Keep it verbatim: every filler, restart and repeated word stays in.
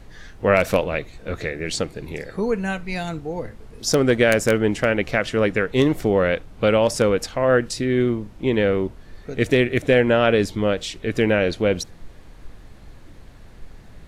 where I felt like, okay, there's something here. Who would not be on board with this? Some of the guys that have been trying to capture, like, they're in for it, but also it's hard to, you know, but if they if they're not as much, if they're not as web.